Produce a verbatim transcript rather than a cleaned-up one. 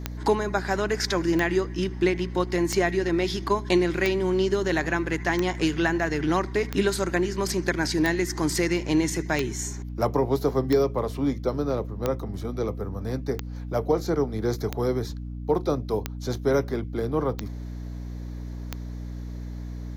como embajador extraordinario y plenipotenciario de México en el Reino Unido de la Gran Bretaña e Irlanda del Norte y los organismos internacionales con sede en ese país. La propuesta fue enviada para su dictamen a la primera comisión de la permanente, la cual se reunirá este jueves. Por tanto, se espera que el Pleno ratifique.